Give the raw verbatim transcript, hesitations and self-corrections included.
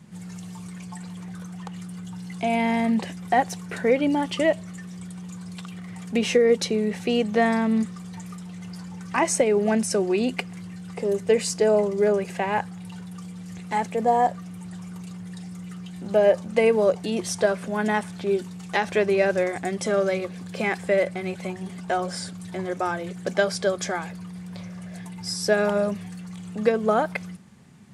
And that's pretty much it. Be sure to feed them, I say once a week, because they're still really fat after that. But they will eat stuff one after after the other until they can't fit anything else in their body, but they'll still try. So, good luck.